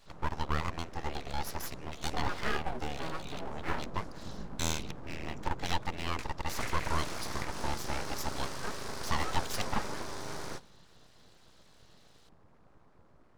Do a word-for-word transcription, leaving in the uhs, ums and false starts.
recuerdo vagamente de la iglesia así muy llena de gente y muy bonita, y porque yo tenía entre tres y cuatro años cuando fue ese, ese día, esa visita.